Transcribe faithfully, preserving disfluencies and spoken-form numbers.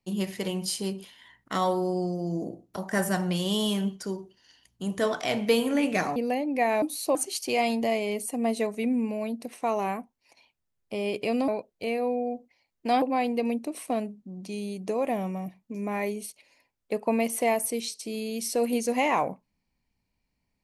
em referente ao, ao casamento. Então é bem legal. Que legal. Não só assisti ainda essa, mas já ouvi muito falar. É, eu não, eu não sou ainda muito fã de dorama, mas eu comecei a assistir Sorriso Real.